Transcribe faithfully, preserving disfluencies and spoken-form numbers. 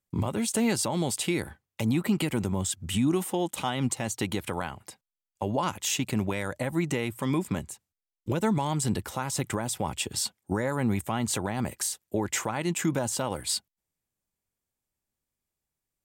Mother's Day is almost here, and you can get her the most beautiful, time-tested gift around. A watch she can wear every day for movement. Whether mom's into classic dress watches, rare and refined ceramics, or tried-and-true bestsellers,